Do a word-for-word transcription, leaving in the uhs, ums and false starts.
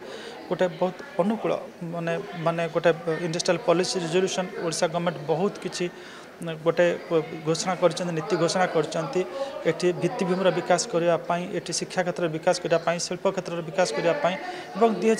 गोटे बहुत अनुकूल माने माने गोटे industrial policy resolution Odisha government बहुत किछि गोटे घोषणा कर नीति घोषणा करती भित्तिभूमिर विकास करने शिक्षा क्षेत्र विकास करने शिल्प क्षेत्र विकास करने दुई